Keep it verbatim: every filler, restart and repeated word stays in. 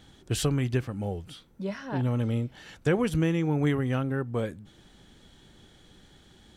there's so many different molds. Yeah. You know what I mean? There was many when we were younger, but